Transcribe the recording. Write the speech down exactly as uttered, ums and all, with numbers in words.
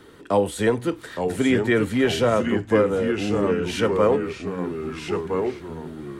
Ausente, ausente, deveria ter viajado, deveria ter para, viajado o Japão, para o Japão